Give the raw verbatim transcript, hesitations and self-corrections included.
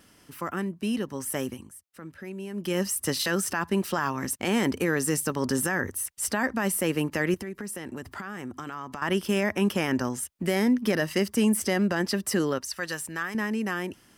For unbeatable savings, from premium gifts to show-stopping flowers and irresistible desserts, start by saving thirty-three percent with Prime on all body care and candles. Then get a fifteen-stem bunch of tulips for just nine ninety-nine.